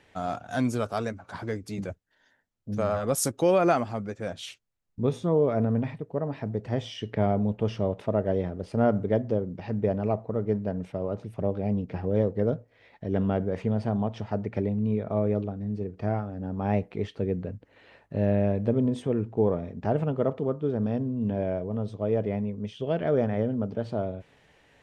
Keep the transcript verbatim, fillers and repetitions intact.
آه، انزل اتعلم حاجه جديده. مم. فبس الكوره لا، ما حبيتهاش. بص، هو انا من ناحيه الكوره ما حبيتهاش كمطوشه واتفرج عليها، بس انا بجد بحب يعني العب كوره جدا في اوقات الفراغ يعني كهوايه وكده. لما بيبقى في مثلا ماتش وحد كلمني اه يلا ننزل بتاع، انا معاك قشطه جدا. آه، ده بالنسبه للكوره. انت عارف انا جربته برضو زمان، آه، وانا صغير يعني مش صغير قوي يعني ايام المدرسه.